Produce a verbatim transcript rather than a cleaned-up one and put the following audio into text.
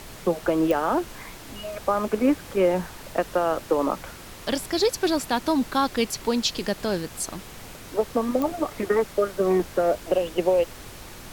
суганья, и по-английски это донат. Расскажите, пожалуйста, о том, как эти пончики готовятся. В основном всегда используется дрожжевое